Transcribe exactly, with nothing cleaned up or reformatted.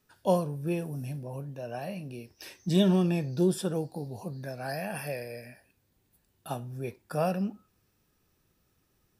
और वे उन्हें बहुत डराएंगे। जिन्होंने दूसरों को बहुत डराया है, अब वे कर्म